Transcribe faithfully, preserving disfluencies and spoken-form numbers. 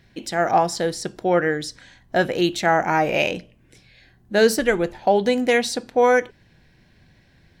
are also supporters of H R I A. Those that are withholding their support